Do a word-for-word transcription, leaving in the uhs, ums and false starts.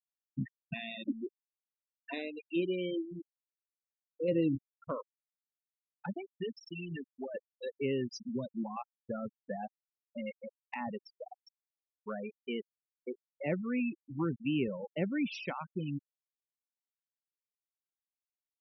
and and it is it is perfect. I think this scene is what is what Locke does best at its best, right? It, it every reveal, every shocking